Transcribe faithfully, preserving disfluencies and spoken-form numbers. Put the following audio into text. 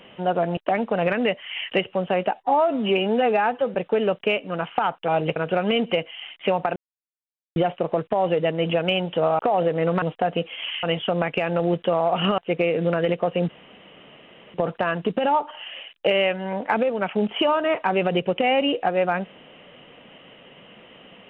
andato a anche una grande responsabilità. Oggi è indagato per quello che non ha fatto. Naturalmente stiamo parlando di disastro colposo e danneggiamento, cose meno male sono stati insomma che hanno avuto che una delle cose importanti, però ehm, aveva una funzione, aveva dei poteri, aveva anche